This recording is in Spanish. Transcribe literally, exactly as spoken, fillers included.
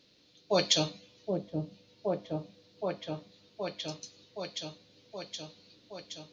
ocho, ocho, ocho, ocho, ocho, ocho, ocho, ocho.